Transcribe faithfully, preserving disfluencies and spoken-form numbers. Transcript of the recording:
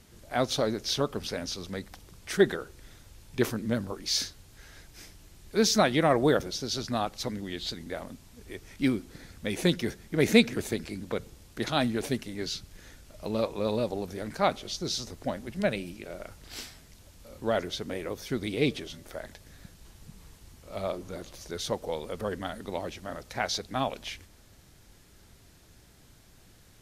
outside circumstances may trigger different memories. This is not, you're not aware of this. This is not something where you're sitting down and you may think you you may think you're thinking, but behind your thinking is a, le a level of the unconscious. This is the point which many uh, writers have made, through the ages, in fact, uh, that the so-called a very large amount of tacit knowledge